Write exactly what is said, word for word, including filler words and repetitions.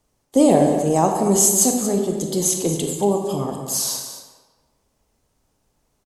There, the alchemist separated the disc into four parts.